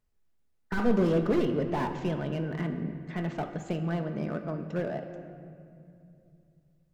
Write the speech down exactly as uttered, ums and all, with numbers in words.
probably agree with that feeling and, and kind of felt the same way when they were going through it.